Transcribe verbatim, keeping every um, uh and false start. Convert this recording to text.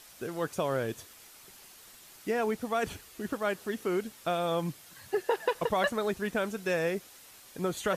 It works all right. Yeah, we provide we provide free food, um, approximately three times a day. In those stressful